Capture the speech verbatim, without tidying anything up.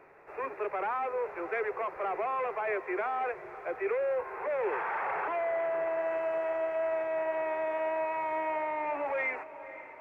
Tudo preparado, Eusébio corre para a bola, vai atirar, atirou, gol! Gol!